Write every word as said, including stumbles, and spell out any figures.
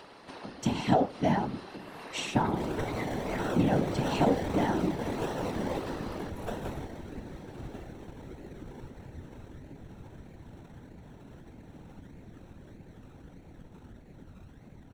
to help them shine, you know, to help them